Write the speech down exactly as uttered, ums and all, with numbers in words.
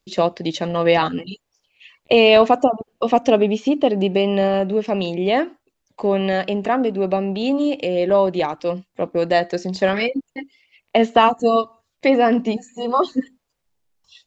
diciotto diciannove anni e ho fatto, ho fatto la babysitter di ben due famiglie con entrambi due bambini e l'ho odiato, proprio ho detto sinceramente, è stato pesantissimo.